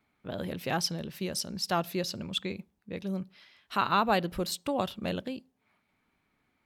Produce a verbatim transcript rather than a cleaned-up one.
hvad, halvfjerdserne eller firserne, start firserne måske i virkeligheden, har arbejdet på et stort maleri,